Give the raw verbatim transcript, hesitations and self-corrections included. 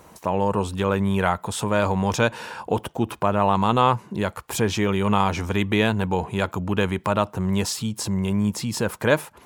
Stalo rozdělení Rákosového moře, odkud padala mana, jak přežil Jonáš v rybě nebo jak bude vypadat měsíc měnící se v krev.